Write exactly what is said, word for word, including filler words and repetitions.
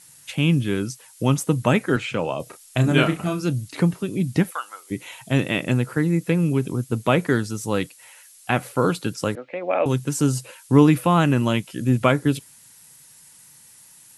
changes once the bikers show up, and then yeah. it becomes a completely different movie. And, and and the crazy thing with with the bikers is like, at first it's like, okay, wow, like this is really fun, and like these bikers